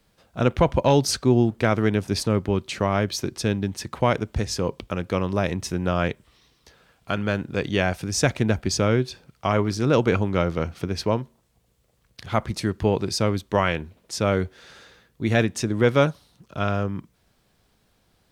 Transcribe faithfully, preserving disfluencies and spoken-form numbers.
And a proper old school gathering of the snowboard tribes that turned into quite the piss up and had gone on late into the night, and meant that, yeah, for the second episode, I was a little bit hungover for this one. Happy to report that so was Brian. So we headed to the river, um,